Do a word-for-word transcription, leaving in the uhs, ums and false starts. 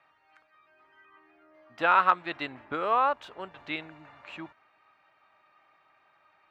Da haben wir den Bird und den Cube.